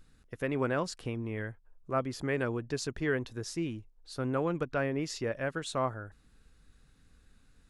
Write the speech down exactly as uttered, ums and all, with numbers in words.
If anyone else came near, Labismena would disappear into the sea, so no one but Dionysia ever saw her.